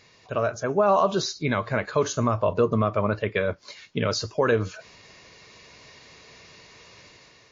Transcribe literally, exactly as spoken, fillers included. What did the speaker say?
that all that and say, well, I'll just, you know, kind of coach them up. I'll build them up. I want to take a, you know, a supportive